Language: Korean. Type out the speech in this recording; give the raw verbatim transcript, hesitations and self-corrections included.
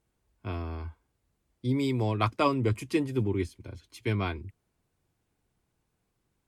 아, 이미 뭐 락다운 몇 주째인지도 모르겠습니다. 그래서 집에만